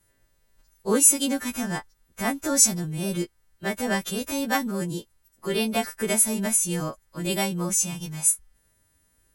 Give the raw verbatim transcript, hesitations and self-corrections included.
お急ぎの方は、担当者のメール、または携帯番号にご連絡くださいますようお願い申し上げます。